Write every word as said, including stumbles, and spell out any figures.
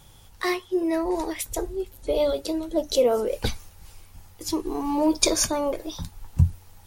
Ay, no, está muy feo, yo no lo quiero ver. Es mucha sangre.